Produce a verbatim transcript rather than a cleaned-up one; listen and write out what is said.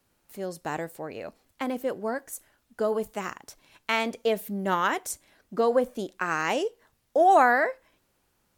feels better for you. And if it works, go with that. And if not, go with the I, or